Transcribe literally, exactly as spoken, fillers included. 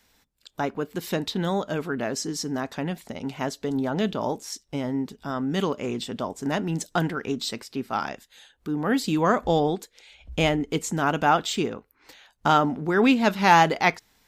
like with the fentanyl overdoses and that kind of thing, has been young adults and um, middle-aged adults, and that means under age sixty-five. Boomers, you are old, and it's not about you. Um, where we have had ex-